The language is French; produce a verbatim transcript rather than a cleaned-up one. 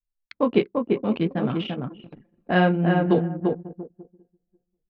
OK, OK, OK, ça marche. Hem, bon,